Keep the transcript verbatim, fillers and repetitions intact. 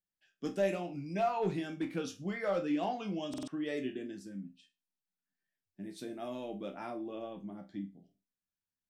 But they don't know him because we are the only ones created in his image. And he's saying, oh, but I love my people.